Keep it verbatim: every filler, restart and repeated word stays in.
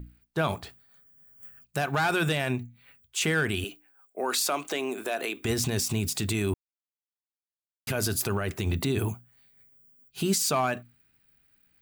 don't. That rather than charity or something that a business needs to do because it's the right thing to do, he saw it